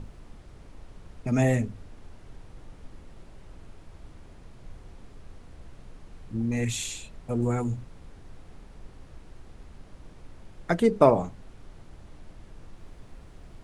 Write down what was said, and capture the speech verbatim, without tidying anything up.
تمام. ماشي، حلو أوي. أكيد طبعا.